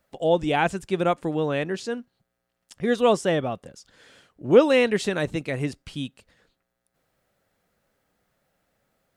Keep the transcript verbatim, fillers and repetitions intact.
all the assets given up for Will Anderson. Here's what I'll say about this. Will Anderson, I think at his peak,